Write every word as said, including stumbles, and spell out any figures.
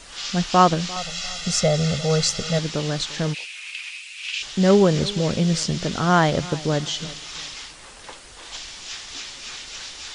"My father," he said in a voice that nevertheless trembled, "no one is more innocent than I of the bloodshed."